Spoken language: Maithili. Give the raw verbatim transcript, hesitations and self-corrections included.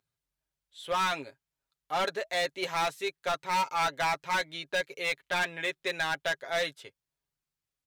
स्वांग अर्ध-ऐतिहासिक कथा आ गाथा गीतक एकटा नृत्य नाटक अछि।